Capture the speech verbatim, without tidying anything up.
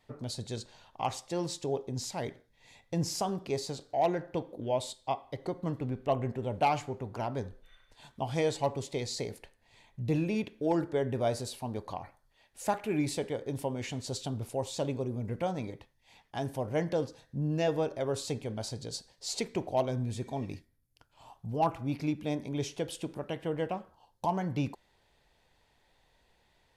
messages are still stored inside. In some cases, all it took was uh, equipment to be plugged into the dashboard to grab in. Now here's how to stay safe. Delete old paired devices from your car. Factory reset your information system before selling or even returning it. And for rentals, never ever sync your messages. Stick to call and music only. Want weekly plain English tips to protect your data? Comment D.